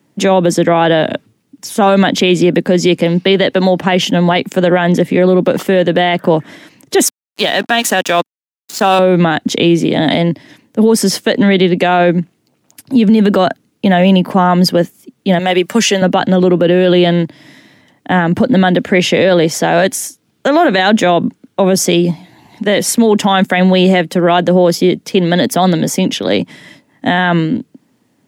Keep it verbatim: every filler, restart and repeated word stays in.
job as a rider so much easier because you can be that bit more patient and wait for the runs if you're a little bit further back, or just, yeah, it makes our job so much easier. And the horse is fit and ready to go. You've never got, you know, any qualms with, you know, maybe pushing the button a little bit early and um, putting them under pressure early. So it's a lot of our job, obviously, the small time frame we have to ride the horse, you ten minutes on them essentially. Um,